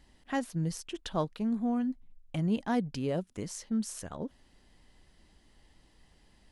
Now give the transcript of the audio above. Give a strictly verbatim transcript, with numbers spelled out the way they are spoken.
Has Mister Tulkinghorn any idea of this himself?"